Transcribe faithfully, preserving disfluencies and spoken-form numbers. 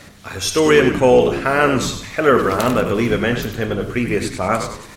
a historian called Hans Hillerbrand. I believe I mentioned him in a previous class.